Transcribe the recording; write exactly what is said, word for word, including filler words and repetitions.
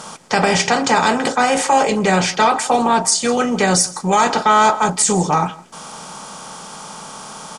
Dabei stand der Angreifer in der Startformation der Squadra Azzurra.